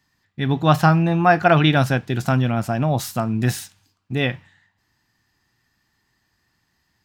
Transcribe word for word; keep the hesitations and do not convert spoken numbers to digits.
えー、僕はさんねんまえからフリーランスやってるさんじゅうななさいのおっさんです。で、